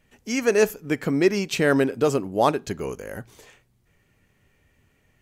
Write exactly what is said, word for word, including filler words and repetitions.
even if the committee chairman doesn't want it to go there.